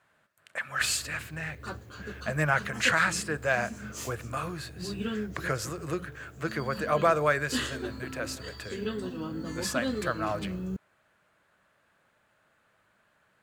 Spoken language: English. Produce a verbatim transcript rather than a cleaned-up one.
And we're stiff-necked. And then I contrasted that with Moses. Because look, look, look at what the, oh, by the way, this is in the New Testament too. The same terminology.